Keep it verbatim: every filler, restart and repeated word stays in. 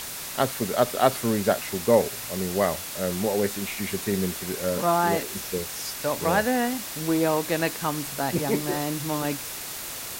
As for the, as, as for his actual goal, I mean, wow, um, what a way to introduce your team into the... Uh, right, into, stop yeah. right there. We are going to come to that, young man. My